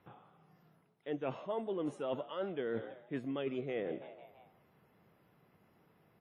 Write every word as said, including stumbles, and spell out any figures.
and to humble himself under his mighty hand.